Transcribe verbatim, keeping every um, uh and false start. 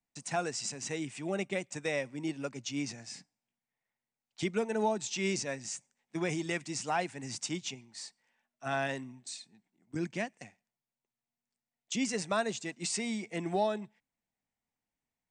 to tell us. He says, hey, if you want to get to there, we need to look at Jesus. Keep looking towards Jesus, the way he lived his life and his teachings, and we'll get there. Jesus managed it. You see, in one